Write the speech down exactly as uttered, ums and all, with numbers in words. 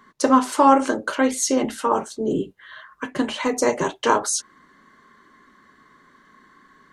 Dyma ffordd yn croesi ein ffordd ni ac yn rhedeg ar draws